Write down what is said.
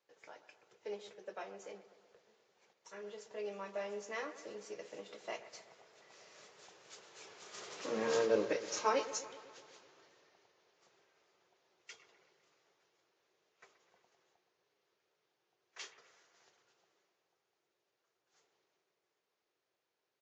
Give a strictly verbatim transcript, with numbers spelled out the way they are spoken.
it's like finished with the bones in. I'm just putting in my bones now so you can see the finished effect. A little bit tight.